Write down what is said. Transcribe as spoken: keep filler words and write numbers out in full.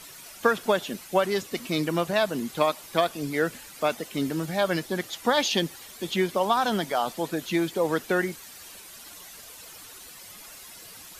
First question, what is the kingdom of heaven? Talk, talking here about the kingdom of heaven. It's an expression that's used a lot in the Gospels. It's used over thirty